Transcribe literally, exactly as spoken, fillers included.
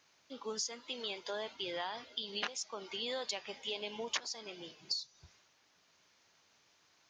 ningún sentimiento de piedad y vive escondido ya que tiene muchos enemigos.